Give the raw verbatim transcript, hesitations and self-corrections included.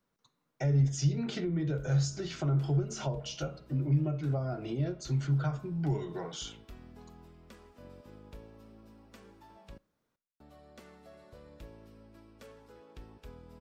Er liegt sieben Kilometer östlich von der Provinzhauptstadt in unmittelbarer Nähe zum Flughafen Burgos.